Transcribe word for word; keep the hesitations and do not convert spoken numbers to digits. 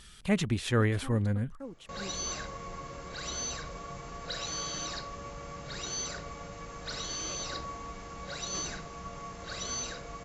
Can't you be serious for a minute?